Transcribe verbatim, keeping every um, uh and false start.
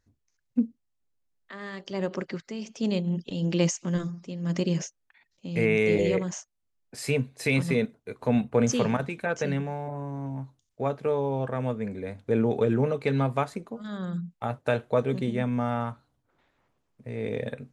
Ah, claro, porque ustedes tienen inglés, ¿o no? Tienen materias eh, de Eh, idiomas, sí, sí, ¿o no? sí. Con- por Sí, informática sí. tenemos cuatro ramos de inglés. El, u- el uno que es el más básico, Ah, hasta el cuatro que ya ujú. es más, eh,